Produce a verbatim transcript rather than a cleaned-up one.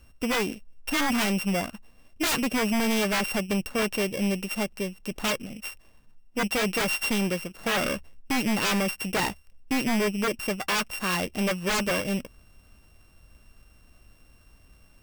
Three, ten times more. Not because many of us have been tortured in the detective departments, which are just chambers of horror, beaten almost to death, beaten with whips of oxhide and of rubber in